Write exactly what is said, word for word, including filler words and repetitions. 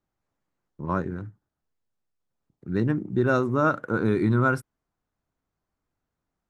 Vay be. Benim biraz da e, üniversite